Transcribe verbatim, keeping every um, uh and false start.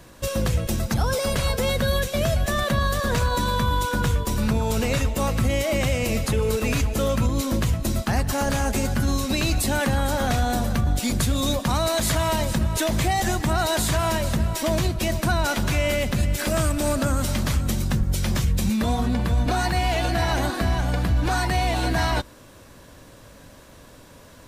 মনের পথে চলি তবু একা লাগে তুমি ছাড়া, কিছু আশায় চোখের ভাষায় থমকে থাকে কামনা। মন মানে না মানে না।